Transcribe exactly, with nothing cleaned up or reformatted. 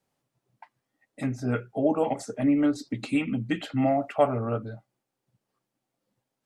And the odor of the animals became a bit more tolerable.